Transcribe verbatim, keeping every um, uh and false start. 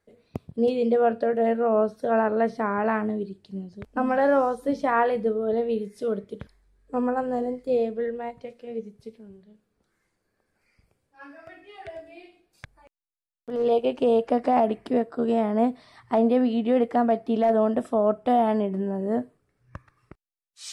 ഇനി ഇതിൻ്റെ പുറത്തോട്ട് ഒരു റോസ് കളറുള്ള ഷാളാണ് വിരിക്കുന്നത്. നമ്മൾ റോസ് ഷാൾ ഇതുപോലെ വിരിച്ചു കൊടുത്തിട്ടുണ്ട്. നമ്മൾ അന്നേരം ടേബിൾ മാറ്റൊക്കെ വിരിച്ചിട്ടുണ്ട്. ഉള്ളിലേക്ക് കേക്കൊക്കെ അടുക്കി വെക്കുകയാണ്. അതിൻ്റെ വീഡിയോ എടുക്കാൻ പറ്റിയില്ല, അതുകൊണ്ട് ഫോട്ടോ ആണ് ഇടുന്നത്.